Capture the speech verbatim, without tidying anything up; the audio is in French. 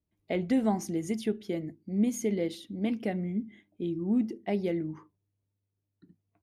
Elle devance les Éthiopiennes Messelech Melkamu et Wood Ayalew.